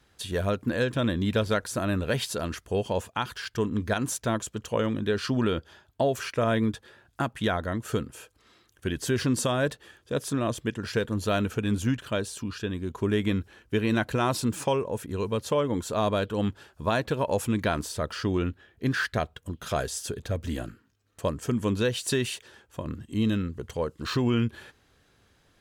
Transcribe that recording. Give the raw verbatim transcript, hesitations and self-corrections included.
Sie erhalten Eltern in Niedersachsen einen Rechtsanspruch auf acht Stunden Ganztagsbetreuung in der Schule, aufsteigend ab Jahrgang fünf. Für die Zwischenzeit setzen Lars Mittelstädt und seine für den Südkreis zuständige Kollegin Verena Klaassen voll auf ihre Überzeugungsarbeit um, weitere offene Ganztagsschulen in Stadt und Kreis zu etablieren. Von fünfundsechzig von ihnen betreuten Schulen